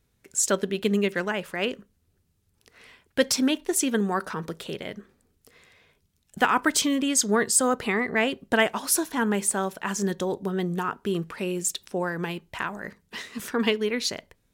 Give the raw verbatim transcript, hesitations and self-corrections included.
still the beginning of your life, right? But to make this even more complicated, the opportunities weren't so apparent, right? But I also found myself as an adult woman not being praised for my power, for my leadership.